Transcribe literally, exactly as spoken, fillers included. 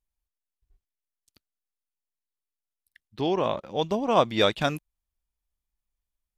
Doğru, a- o doğru abi ya. Kendi